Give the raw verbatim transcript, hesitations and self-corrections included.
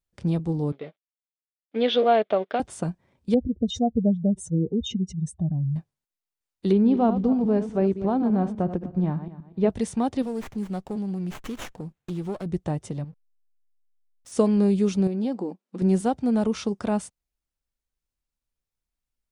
к небу лобби. Не желая толкаться, я предпочла подождать свою очередь в ресторане. Лениво обдумывая свои планы на остаток дня, я присматривалась к незнакомому местечку и его обитателям. Сонную южную негу внезапно нарушил крас